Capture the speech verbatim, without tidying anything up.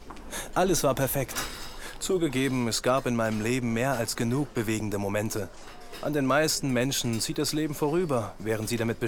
Alles war perfekt. Zugegeben, es gab in meinem Leben mehr als genug bewegende Momente. An den meisten Menschen zieht das Leben vorüber, während sie damit beschäftigt